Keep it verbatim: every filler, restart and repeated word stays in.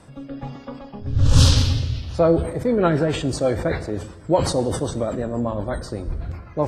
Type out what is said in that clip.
So, if immunisation is so effective, what's all the fuss about the M M R vaccine? Well,